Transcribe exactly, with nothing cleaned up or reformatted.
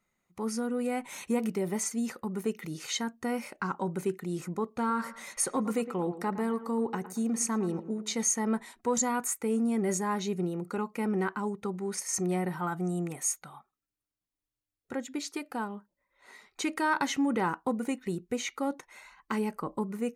Pozoruje, jak jde ve svých obvyklých šatech a obvyklých botách s obvyklou kabelkou a tím samým účesem pořád stejně nezáživným krokem na autobus směr hlavní město. Proč by štěkal? Čeká, až mu dá obvyklý piškot a jako obvykle